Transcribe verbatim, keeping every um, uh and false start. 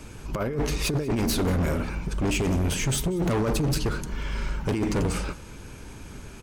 Поэт всегда имеется гомер, исключений не существует, а у латинских риторов